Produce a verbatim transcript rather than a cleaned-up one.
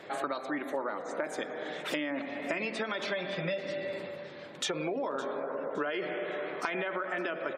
for about three to four rounds. That's it. And anytime I try and commit to more, right, I never end up